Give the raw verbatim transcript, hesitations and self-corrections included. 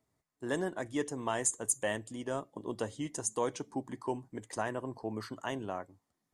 Lennon agierte meist als Bandleader und unterhielt das deutsche Publikum mit kleineren komischen Einlagen.